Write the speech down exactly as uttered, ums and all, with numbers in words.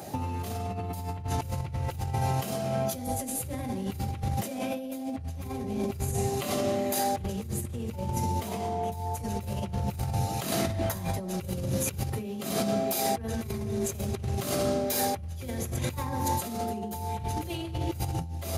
Just a sunny day in Paris. Please give it back to me. I don't need to be romantic. Just have to be me.